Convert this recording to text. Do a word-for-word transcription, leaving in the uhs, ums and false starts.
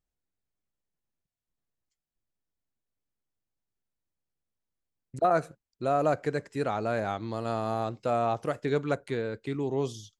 لا لا لا، كده كتير عليا يا عم. انا انت هتروح تجيب لك كيلو رز